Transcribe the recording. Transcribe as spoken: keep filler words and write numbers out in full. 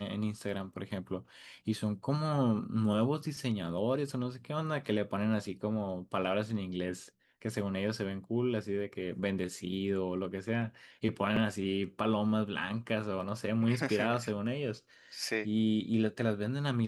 en Instagram, por ejemplo, y son como nuevos diseñadores o no sé qué onda, que le ponen así como palabras en inglés que según ellos se ven cool, así de que bendecido o lo que sea, y ponen así palomas blancas o no sé, muy inspirados según ellos, Sí. y, y la- te las venden a mil